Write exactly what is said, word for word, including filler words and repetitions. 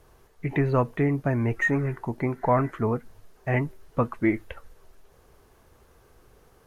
It is obtained by mixing and cooking corn flour and buckwheat.